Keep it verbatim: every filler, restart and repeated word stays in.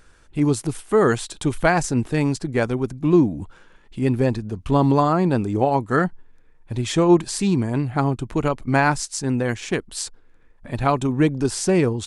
He was the first to fasten things together with glue. He invented the plumb line and the auger, and he showed seamen how to put up masts in their ships, and how to rig the sails